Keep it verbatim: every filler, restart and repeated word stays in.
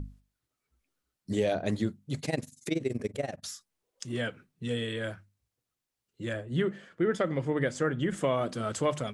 Yeah, and you you can't fit in the gaps. Yeah, yeah, yeah, yeah. Yeah, you. We were talking before we got started. You fought uh, twelve times.